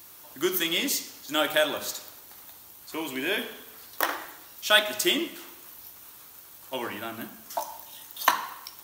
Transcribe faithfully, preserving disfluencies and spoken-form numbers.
The good thing is, there's no catalyst. So all we do, shake the tin. I've already done that.